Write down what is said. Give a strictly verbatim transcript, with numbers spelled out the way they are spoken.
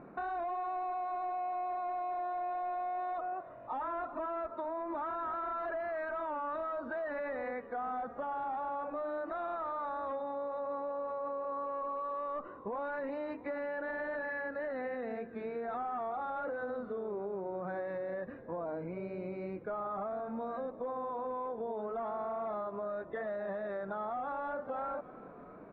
आका तुम्हारे रोज़े का सामना हो, वहीं के रहने की आरज़ू है, वहीं का हमको गुलाम कहना सब